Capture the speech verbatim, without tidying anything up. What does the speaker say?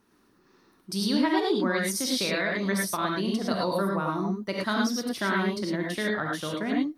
Do you have any words to share in responding to the overwhelm that comes with trying to nurture our children?